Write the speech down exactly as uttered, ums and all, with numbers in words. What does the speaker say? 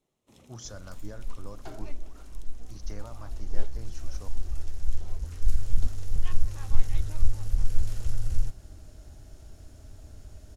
Usa labial color púrpura y lleva maquillaje en sus ojos.